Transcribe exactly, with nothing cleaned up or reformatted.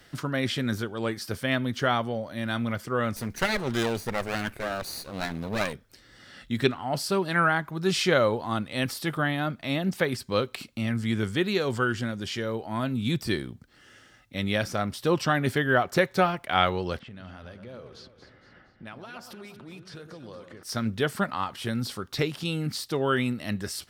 information as it relates to family travel, and I'm going to throw in some travel deals that I've run across along the way. You can also interact with the show on Instagram and Facebook and view the video version of the show on YouTube. And yes, I'm still trying to figure out TikTok. I will let you know how that goes. Now, last week we took a look at some different options for taking, storing, and displaying